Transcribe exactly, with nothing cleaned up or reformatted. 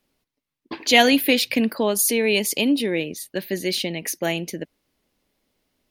Jellyfish can cause serious injuries, the physician explained to the